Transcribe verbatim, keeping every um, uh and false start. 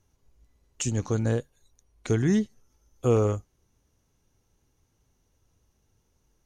Tu ne connais que lui ? Euh…